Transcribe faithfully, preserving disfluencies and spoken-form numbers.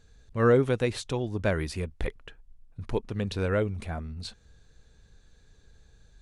Moreover, they stole the berries he had picked, and put them into their own cans.